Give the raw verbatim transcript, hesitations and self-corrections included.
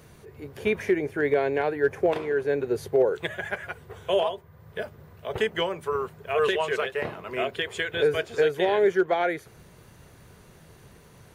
you keep shooting three-gun now that you're twenty years into the sport? oh, I'll, yeah. I'll keep going for, for I'll as long as I can. I mean, I'll keep shooting as, as much as, as I can. As long as your body's